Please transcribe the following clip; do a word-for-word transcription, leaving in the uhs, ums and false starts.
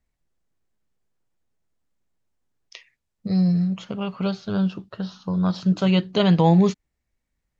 음, 제발 그랬으면 좋겠어. 나 진짜 얘 때문에 너무